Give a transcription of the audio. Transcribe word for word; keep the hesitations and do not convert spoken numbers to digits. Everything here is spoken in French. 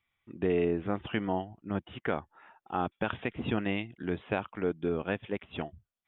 des instruments nautiques a perfectionné le cercle de réflexion.